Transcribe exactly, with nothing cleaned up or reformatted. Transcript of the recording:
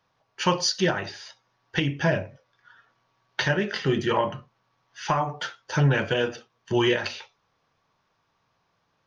Trotsgiaeth, peipen, cerrig llwydion, ffawt tangnefedd, fwyell.